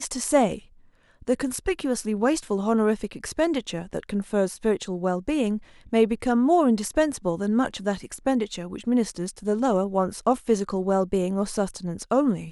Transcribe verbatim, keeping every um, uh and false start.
to say, the conspicuously wasteful honorific expenditure that confers spiritual well-being may become more indispensable than much of that expenditure which ministers to the lower wants of physical well-being or sustenance only.